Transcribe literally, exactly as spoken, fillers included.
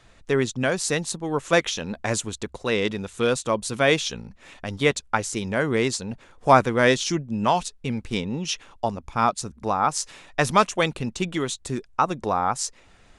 There is no sensible reflection as was declared in the first observation, and yet I see no reason why the rays should not impinge on the parts of the glass, as much when contiguous to other glass